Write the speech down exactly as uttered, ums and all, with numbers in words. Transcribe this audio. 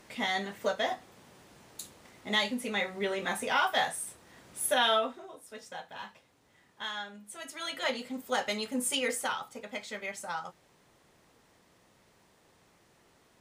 can flip it. And now you can see my really messy office. So we'll switch that back. Um, so it's really good. You can flip and you can see yourself. Take a picture of yourself.